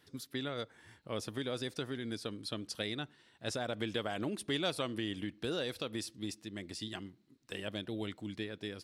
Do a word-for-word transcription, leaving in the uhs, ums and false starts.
som spiller, og selvfølgelig også efterfølgende som, som træner. Altså er der, vil der være nogle spillere, som vil lytte bedre efter, hvis, hvis det, man kan sige, jamen, da jeg vandt O L-guld der og der,